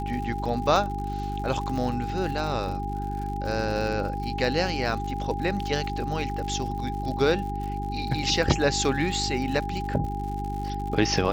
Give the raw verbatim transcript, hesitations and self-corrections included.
du, du combat. Alors que mon neveu là, euh, euh, il galère, il y a un petit problème, directement il tape sur Google, il, il cherche la soluce et il l'applique. Oui, c'est vrai.